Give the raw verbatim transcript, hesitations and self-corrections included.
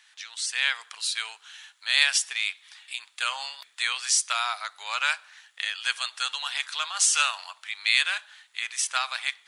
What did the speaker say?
de um servo para o seu mestre. Então Deus está agora é, levantando uma reclamação. A primeira, ele estava re-